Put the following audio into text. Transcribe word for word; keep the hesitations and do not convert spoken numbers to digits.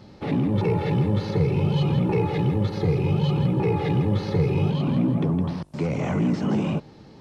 If you, if you say, if you say, if you say you don't scare easily.